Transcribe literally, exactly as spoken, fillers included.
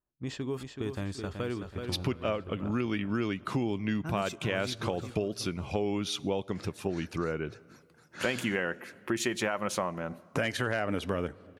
میشه گفت بهترین سفری بود. Just put out a really really cool new podcast called Bolts and Hose. Welcome to Fully Threaded. Thank you, Eric. Appreciate you having us on, man. Thanks for having us, brother.